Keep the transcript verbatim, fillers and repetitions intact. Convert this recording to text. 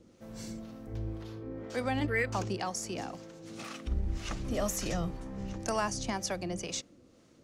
We run a group called the L C O. The L C O? The Last Chance Organization.